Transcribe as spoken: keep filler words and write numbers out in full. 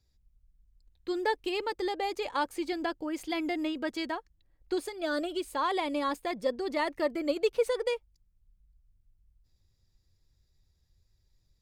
तुं'दा केह् मतलब ऐ जे आक्सीजन दा कोई सलैंडर नेईं बचे दा ? तुस ञ्याणे गी साह् लैने आस्तै जद्दोजैह्द करदे नेईं दिक्खी सकदे ?